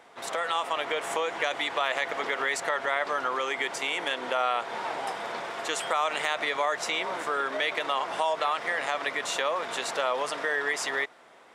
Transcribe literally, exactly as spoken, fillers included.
I'm starting off on a good foot, got beat by a heck of a good race car driver and a really good team, and uh, just proud and happy of our team for making the haul down here and having a good show. It just uh, wasn't very racy race.